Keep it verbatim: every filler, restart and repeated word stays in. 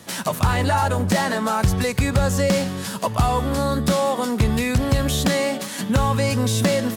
Auf Einladung Dänemarks Blick über See, ob Augen und Ohren genügen im Schnee. Norwegen, Schweden,